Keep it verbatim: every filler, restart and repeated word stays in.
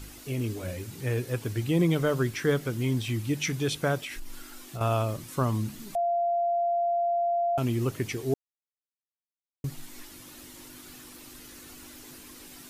anyway. At, at the beginning of every trip, it means you get your dispatch uh, from and you look at your order.